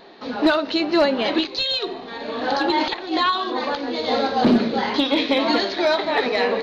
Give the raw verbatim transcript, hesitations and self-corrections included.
No, keep doing it. We kill you. Give me the camera now. This girlfriend again.